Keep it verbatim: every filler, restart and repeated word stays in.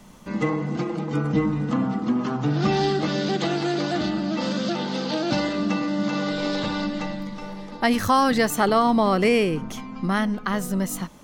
ای خواجه سلام علیک، من عزم سفر